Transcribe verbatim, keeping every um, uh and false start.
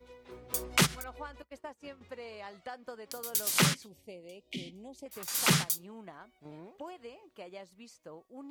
Bueno, Juan, tú que estás siempre al tanto de todo lo que sucede, que no se te escapa ni una, ¿Mm? Puede que hayas visto un